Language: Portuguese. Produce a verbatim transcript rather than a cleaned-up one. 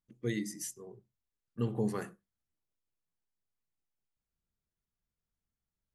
do país. Isso não, não convém.